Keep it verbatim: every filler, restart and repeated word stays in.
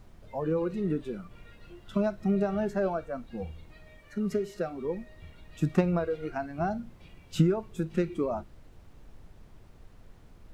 어려워진 요즘 청약통장을 사용하지 않고 틈새시장으로 주택 마련이 가능한 지역주택조합